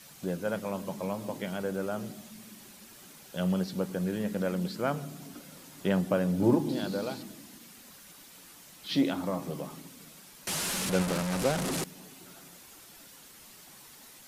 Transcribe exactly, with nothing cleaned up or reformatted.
Di antara kelompok-kelompok yang ada dalam yang menisbatkan dirinya ke dalam Islam, yang paling buruknya adalah Syiah Rafidhah. Dan ternyata